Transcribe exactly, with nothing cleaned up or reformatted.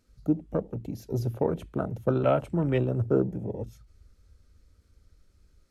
Good properties as a forage plant for large mammalian herbivores.